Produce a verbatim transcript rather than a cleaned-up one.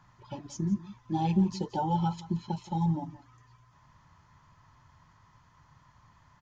Bremsen neigen zur dauerhaften Verformung.